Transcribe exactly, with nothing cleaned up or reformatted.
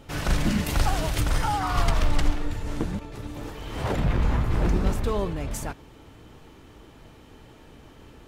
We must all make sacrifices.